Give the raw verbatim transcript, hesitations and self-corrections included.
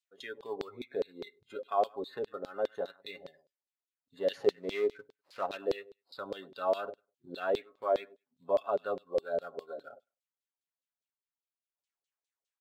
बच्चों को वही कहिए जो आप उसे बनाना चाहते हैं, जैसे नेक, साले, समझदार, लाइक फाइक, बाअदब वगैरह वगैरह।